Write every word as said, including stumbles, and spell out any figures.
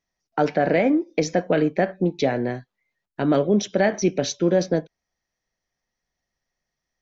El terreny és de qualitat mitjana, amb alguns prats i pastures naturals.